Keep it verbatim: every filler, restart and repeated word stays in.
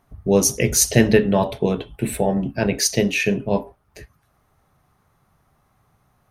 was extended northward to form an extension of Th.